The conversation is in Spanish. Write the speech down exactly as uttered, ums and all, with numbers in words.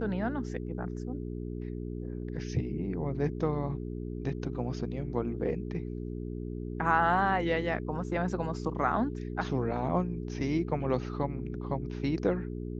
Unidos no sé qué tal son. Sí, o de estos, de estos como sonido envolvente. Ah, ya, ya. ¿Cómo se llama eso? ¿Como surround? Ah, Surround, sí, como los home, home theater.